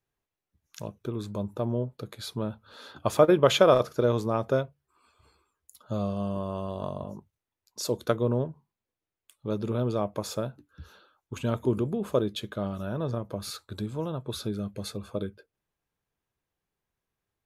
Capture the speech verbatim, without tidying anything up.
Lapilus Bantamu, taky jsme. A Farid Basharat, kterého znáte uh, z Oktagonu ve druhém zápase. Už nějakou dobu Farid čeká, ne, na zápas. Kdy, vole, naposledy zápasil Farid?